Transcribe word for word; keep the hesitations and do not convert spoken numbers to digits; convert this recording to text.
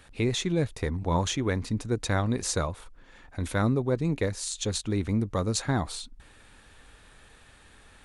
Here she left him while she went into the town itself and found the wedding guests just leaving the brother's house.